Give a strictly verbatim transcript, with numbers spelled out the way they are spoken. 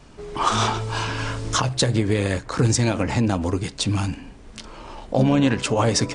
갑자기 왜 그런 생각을 했나 모르겠지만 어머니를 좋아해서